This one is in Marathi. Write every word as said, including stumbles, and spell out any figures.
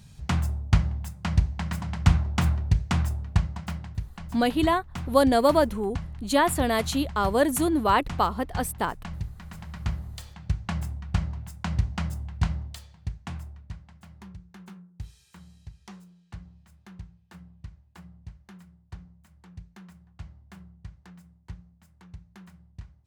महिला व नववधू ज्या सणाची आवर्जून वाट पाहत असतात.